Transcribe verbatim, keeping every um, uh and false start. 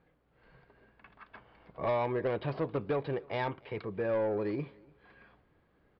Um, we're going to test out the built-in amp capability.